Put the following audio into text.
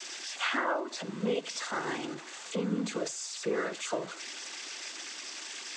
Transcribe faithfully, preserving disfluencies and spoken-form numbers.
how to make time into a spiritual